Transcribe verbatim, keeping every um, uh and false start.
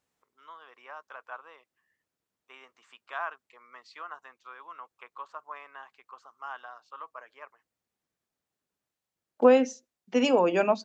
Uno debería tratar de, de identificar qué mencionas dentro de uno, qué cosas buenas, qué cosas malas, solo para guiarme. Pues, te digo, yo no